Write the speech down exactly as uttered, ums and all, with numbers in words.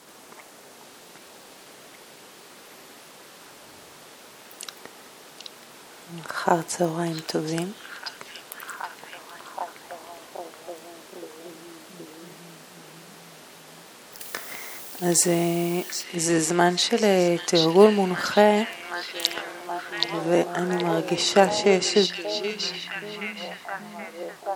אחר צהריים טובים. אז זה זמן של תרגול מונחה, ואני מרגישה שיש